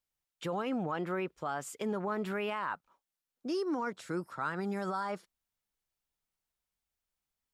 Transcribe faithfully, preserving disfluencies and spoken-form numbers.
Join Wondery Plus in the Wondery app. Need more true crime in your life?